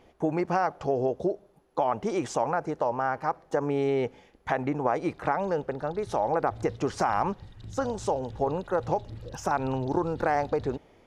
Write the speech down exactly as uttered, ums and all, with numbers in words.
ภูมิภาคโทโฮคุก่อนที่อีกสองนาทีต่อมาครับจะมีแผ่นดินไหวอีกครั้งหนึ่งเป็นครั้งที่สองระดับ เจ็ดจุดสาม ซึ่งส่งผลกระทบสั่นรุนแรงไปถึง